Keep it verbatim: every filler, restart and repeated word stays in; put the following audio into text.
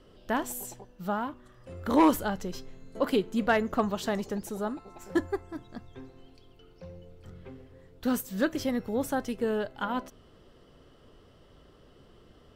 Das war großartig. Okay, die beiden kommen wahrscheinlich dann zusammen. Du hast wirklich eine großartige Art...